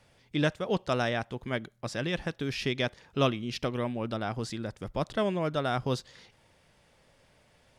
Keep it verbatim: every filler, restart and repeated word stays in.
illetve ott találjátok meg az elérhetőséget Lali Instagram oldalához, illetve Patreon oldalához.